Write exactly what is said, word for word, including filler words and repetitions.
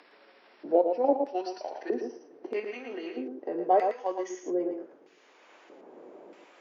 Waterall Post Office, Tebing Lane, and Biopolis Lane.